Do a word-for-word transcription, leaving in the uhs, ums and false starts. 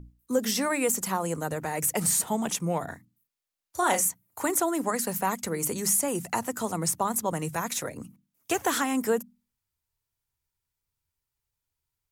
luxurious Italian leather bags, and so much more. Plus, Quince only works with factories that use safe, ethical, and responsible manufacturing. Get the high-end goods